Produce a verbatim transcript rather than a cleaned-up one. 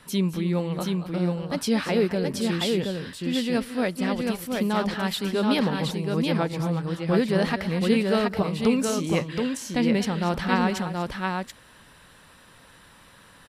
禁不用了，禁不用了。但其实还有一个冷知识，还有一个冷知识，就是这个伏尔加，我第一次听到它是一个面膜公司一个面膜之后嘛，我就觉得它肯定是一个广东企业，但是没想到它，没想到它。